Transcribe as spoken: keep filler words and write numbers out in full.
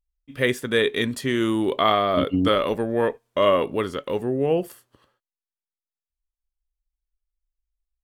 pasted it into uh mm-hmm. the Overworld. Uh, what is it? Overwolf.